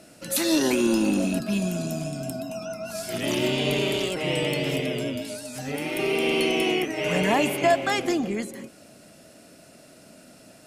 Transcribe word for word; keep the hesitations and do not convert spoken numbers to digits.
Sleepy. Sleepy. Sleepy. When I snap my fingers,